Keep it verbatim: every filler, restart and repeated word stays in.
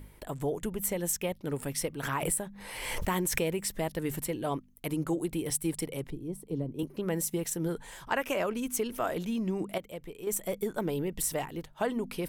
og hvor du betaler skat, når du for eksempel rejser. Der er en skatteekspert, der vil fortælle om, er det en god idé at stifte et A P S eller en enkeltmandsvirksomhed. Og der kan jeg jo lige tilføje lige nu, at A P S er eddermame besværligt. Hold nu kæft.